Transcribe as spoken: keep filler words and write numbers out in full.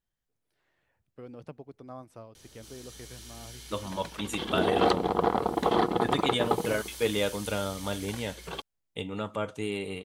Pero no es tampoco tan avanzado, te quedan todavía los jefes más Los difíciles. mobs principales. Yo te quería mostrar mi pelea contra Malenia. En una parte